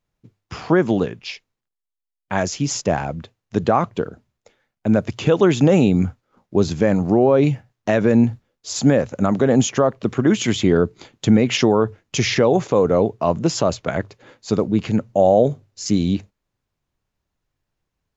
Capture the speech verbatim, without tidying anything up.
privilege as he stabbed the doctor, and that the killer's name was Van Roy Evan Smith. And I'm going to instruct the producers here to make sure to show a photo of the suspect so that we can all see